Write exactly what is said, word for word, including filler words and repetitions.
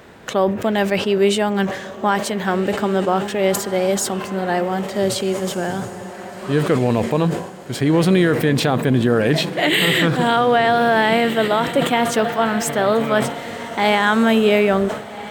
club whenever he was young, and watching him become the boxer he is today is something that I want to achieve as well. You've got one up on him, because he wasn't a European champion at your age. Oh well, I have a lot to catch up on him still, but I am a year young.